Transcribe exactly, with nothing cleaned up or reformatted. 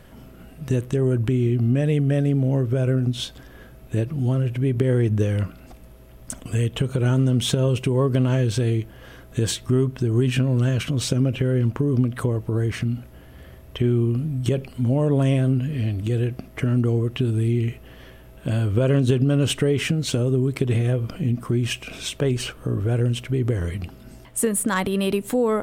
that there would be many, many more veterans that wanted to be buried there. They took it on themselves to organize a this group, the Regional National Cemetery Improvement Corporation, to get more land and get it turned over to the uh, Veterans Administration so that we could have increased space for veterans to be buried. Since nineteen eighty-four,